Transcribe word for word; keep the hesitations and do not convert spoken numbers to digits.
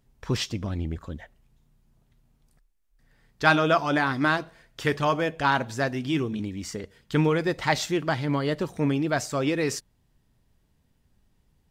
پشتیبانی میکنه. جلال آل احمد کتاب غرب زدگی رو می نویسه که مورد تشویق و حمایت خمینی و سایر